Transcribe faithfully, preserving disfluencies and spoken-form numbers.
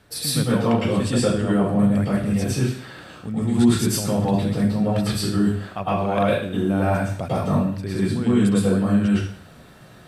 Si maintenant le plantier, ça peut avoir un impact négatif, au niveau de ce que tu comportes le temps que tu veux avoir la patente. Moi, une fois de même,